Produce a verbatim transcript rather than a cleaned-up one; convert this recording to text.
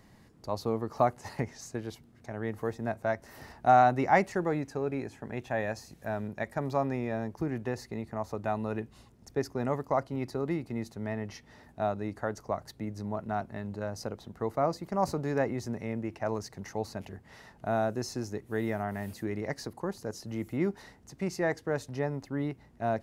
It's also overclocked, so just kind of reinforcing that fact. Uh, the iTurbo utility is from H I S. Um, it comes on the uh, included disk, and you can also download it. It's basically an overclocking utility you can use to manage uh, the card's clock speeds and whatnot, and uh, set up some profiles. You can also do that using the A M D Catalyst Control Center. Uh, this is the Radeon R nine two eighty X, of course. That's the G P U. It's a P C I Express Gen three uh,